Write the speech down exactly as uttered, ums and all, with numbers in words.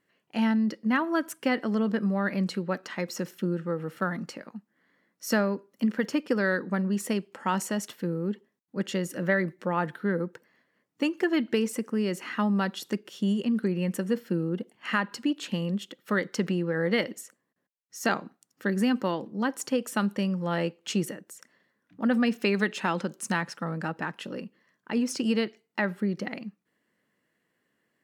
And now let's get a little bit more into what types of food we're referring to. So in particular, when we say processed food, which is a very broad group, think of it basically as how much the key ingredients of the food had to be changed for it to be where it is. So, for example, let's take something like Cheez-Its. One of my favorite childhood snacks growing up, actually. I used to eat it every day.